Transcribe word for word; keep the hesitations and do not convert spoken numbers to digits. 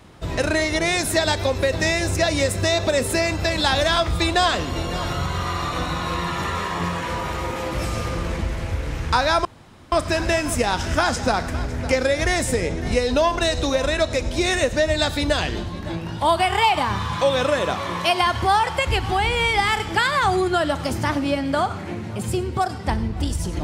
regrese a la competencia y esté presente en la gran final. Hagamos tendencia, hashtag, que regrese y el nombre de tu guerrero que quieres ver en la final. O guerrera. O guerrera. El aporte que puede dar cada uno de los que estás viendo es importantísimo.